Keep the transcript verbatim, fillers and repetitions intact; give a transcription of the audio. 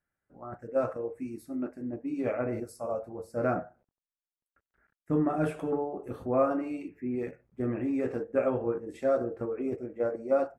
ونتذاكر فيه سنة النبي عليه الصلاة والسلام. ثم أشكر إخواني في جمعية الدعوة والإرشاد وتوعية الجاليات